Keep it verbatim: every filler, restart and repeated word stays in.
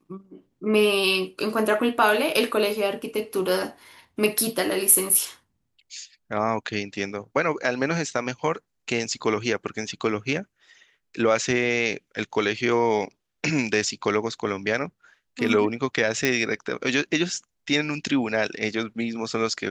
me encuentra culpable, el Colegio de Arquitectura me quita la licencia. Ah, ok, entiendo. Bueno, al menos está mejor que en psicología, porque en psicología lo hace el Colegio de Psicólogos Colombiano, que lo Ujú. único que hace directamente, ellos, ellos tienen un tribunal, ellos mismos son los que